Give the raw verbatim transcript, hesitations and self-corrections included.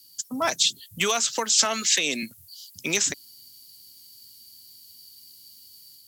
much. You ask for something. En ese